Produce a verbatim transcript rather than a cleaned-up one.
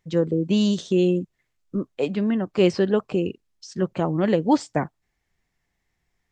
yo le dije, mm, eh, yo menos que eso es lo que, es lo que a uno le gusta.